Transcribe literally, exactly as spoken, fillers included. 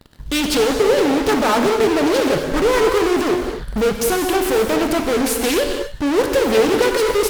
ఈ చోటు ఇంత బాగుంటుందని ఎప్పుడూ అనుకోలేదు. వెబ్సైట్ లో ఫోటోలతో పోలిస్తే పూర్తి వేరుగా కనిపిస్తుంది.